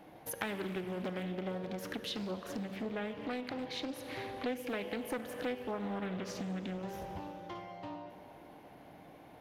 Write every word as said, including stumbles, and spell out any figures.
I will give you the link below in the description box, and if you like my collections, please like and subscribe for more interesting videos.